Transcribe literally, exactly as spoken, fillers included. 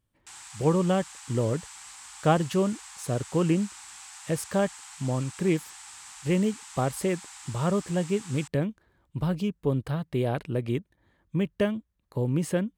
ᱵᱚᱲᱞᱟᱴ lord Curzon ᱥᱟᱨ ᱠᱚᱞᱤᱱ ᱮᱥᱠᱟᱴ ᱢᱚᱱᱠᱨᱤᱯᱷ ᱨᱮᱱᱤᱡ ᱯᱟᱨᱥᱮᱫ ᱵᱷᱟᱨᱚᱛ ᱞᱟᱹᱜᱤᱫ ᱢᱤᱫᱴᱟᱝ ᱵᱷᱟᱹᱜᱤ ᱯᱚᱱᱛᱷᱟ ᱛᱮᱭᱟᱨ ᱞᱟᱹᱜᱤᱫ ᱢᱤᱫᱴᱟᱝ ᱠᱚᱢᱤᱥᱚᱱ